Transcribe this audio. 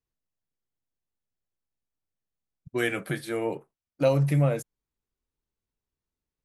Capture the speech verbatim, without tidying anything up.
Bueno, pues yo la última vez